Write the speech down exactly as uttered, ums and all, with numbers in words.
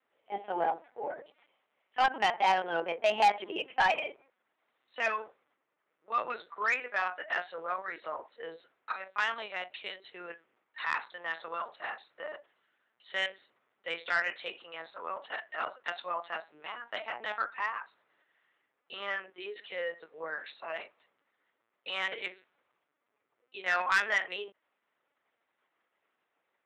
S O L scores. Talk about that a little bit. They had to be excited. So what was great about the S O L results is I finally had kids who had passed an S O L test that since they started taking S O L, te- S O L tests in math, they had never passed. And these kids were psyched. And if, you know, I'm that mean